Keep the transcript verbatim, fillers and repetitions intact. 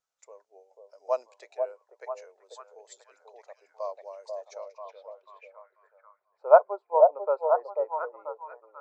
World War. And one particular picture was of horses being caught up in barbed wire as they charged into position. So that was one of the first landscape